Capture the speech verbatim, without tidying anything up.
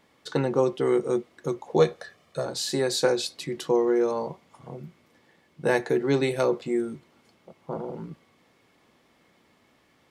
just going to go through a, a quick uh, C S S tutorial um, that could really help you um,